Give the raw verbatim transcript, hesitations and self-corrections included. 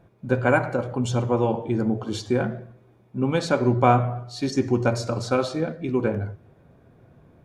De caràcter conservador i democristià, només agrupà sis diputats d'Alsàcia i Lorena.